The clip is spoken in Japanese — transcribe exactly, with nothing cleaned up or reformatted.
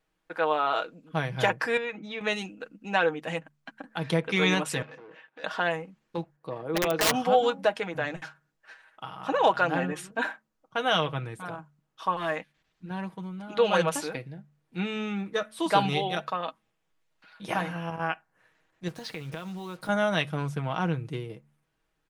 とかははいはい。逆夢になるみたいなあ、逆ことを夢になっちゃう。言いますよね。はい。そっか。うわ、でも願望花、だけみたいな。花はわああ、かんないです。なるほど。花はわかんないですか。はい。なるほどな。どうまあでも確思いますかにな。うーん、いや、そうっすよ願ね。いや、望か。いはい。やー、でも確かに願望が叶わない可能性もあるんで、